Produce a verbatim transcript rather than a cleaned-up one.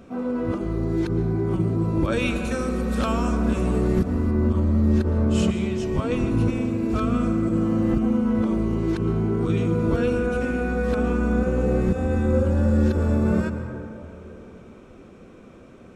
Wake up, darling. She's waking up. We're waking up.